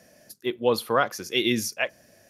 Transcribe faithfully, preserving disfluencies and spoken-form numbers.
it was Firaxis. It is